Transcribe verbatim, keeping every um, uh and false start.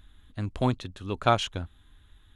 and pointed to Lukashka.